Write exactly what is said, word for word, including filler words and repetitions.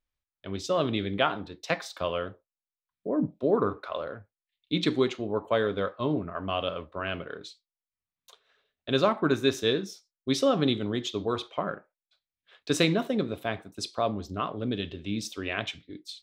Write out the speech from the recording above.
And we still haven't even gotten to text color or border color, each of which will require their own armada of parameters. And as awkward as this is, we still haven't even reached the worst part. To say nothing of the fact that this problem was not limited to these three attributes.